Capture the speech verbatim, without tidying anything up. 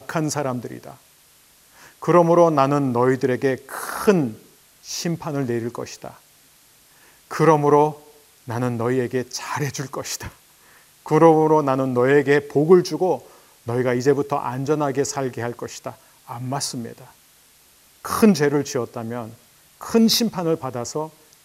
악한 사람들이다. 그러므로 나는 너희들에게 큰 심판을 내릴 것이다. 그러므로 나는 너희에게 잘해줄 것이다. 그러므로 나는 너희에게 복을 주고 너희가 이제부터 안전하게 살게 할 것이다. 안 맞습니다. 큰 죄를 지었다면 큰 심판을 받아서